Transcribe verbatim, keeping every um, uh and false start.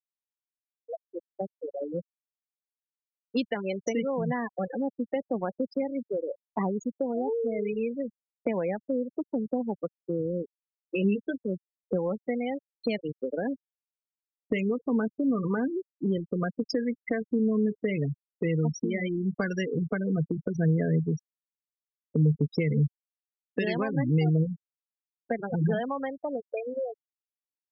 Y también tengo sí. una, una motita de tomate cherry, pero ahí sí te voy a pedir, te voy a pedir tu consejo, porque he visto que, que vos tenés cherry, ¿verdad? Tengo tomate normal y el tomate cherry casi no me pega, pero sí hay un par de un par de matitas ahí a veces como que quieren. Pero igual, momento, me... Perdón, yo de momento lo tengo